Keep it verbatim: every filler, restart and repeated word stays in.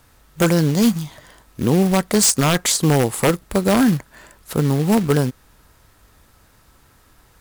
Blunding. Nå var det snart småfolk på garden, for nå var blund